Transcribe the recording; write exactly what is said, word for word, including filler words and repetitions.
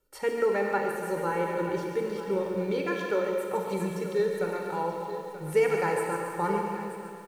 zehnten November ist es soweit und ich bin nicht nur mega stolz auf diesen Titel, sondern auch sehr begeistert von